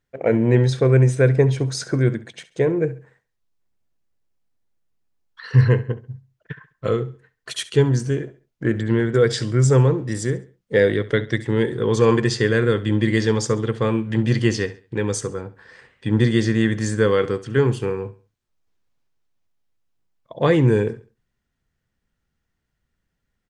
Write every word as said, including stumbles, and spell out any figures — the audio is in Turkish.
Annemiz falan izlerken çok sıkılıyorduk küçükken de. Abi, küçükken bizde e, bizim evde açıldığı zaman dizi yani Yaprak Dökümü o zaman bir de şeyler de var. Bin bir Gece masalları falan. Bin bir Gece ne masalı? Bin bir Gece diye bir dizi de vardı, hatırlıyor musun onu? Aynı